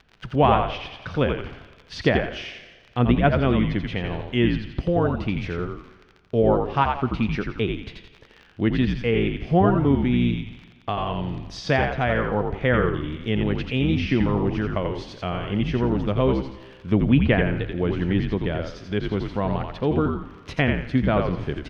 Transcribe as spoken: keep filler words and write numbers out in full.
watched clip, sketch on the S N L YouTube channel is Porn Teacher or Hot for Teacher eight, which is a porn movie um, satire or parody in which Amy Schumer was your host. Uh, Amy Schumer was the host. The Weeknd was your musical guest. This was from October tenth, twenty fifteen.